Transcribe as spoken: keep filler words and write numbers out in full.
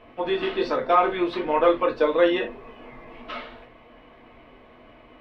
मोदी जी की सरकार भी उसी मॉडल पर चल रही है।